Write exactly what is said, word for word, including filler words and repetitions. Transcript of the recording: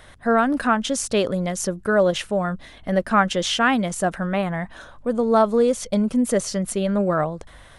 Her unconscious stateliness of girlish form and the conscious shyness of her manner were the loveliest inconsistency in the world.